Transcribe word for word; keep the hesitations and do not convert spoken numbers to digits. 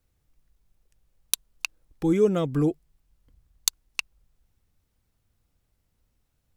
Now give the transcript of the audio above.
Poyo na blok.